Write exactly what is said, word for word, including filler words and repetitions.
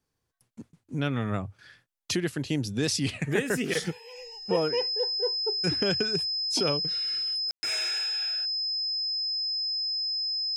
No, no, no. Two different teams this year. This year. Well, so